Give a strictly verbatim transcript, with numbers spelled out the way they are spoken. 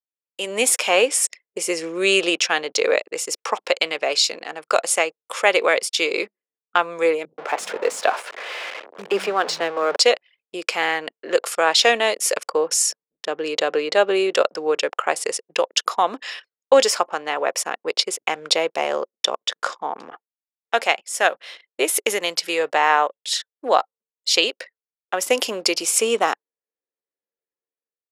In this case, this is really trying to do it. This is proper innovation. And I've got to say, credit where it's due. I'm really impressed with this stuff. If you want to know more about it, you can look for our show notes, of course, w w w dot the wardrobe crisis dot com, or just hop on their website, which is m j bale dot com. Okay, so this is an interview about, what, sheep? I was thinking, did you see that